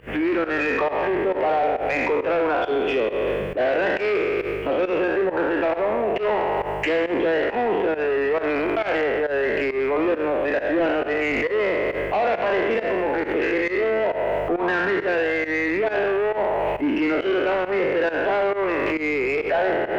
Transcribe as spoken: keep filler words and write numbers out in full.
estuvieron en el conjunto para encontrar una solución. La verdad es que nosotros sentimos que se tardó mucho, que hay mucha excusa de varios lugares, o sea, de que el gobierno de la ciudad no tenía interés. Ahora pareciera como que se generó una mesa de, de diálogo y que nosotros estamos muy esperanzados en que esta vez